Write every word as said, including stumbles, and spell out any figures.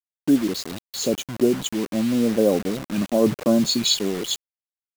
Previously, such goods were only available in hard currency stores.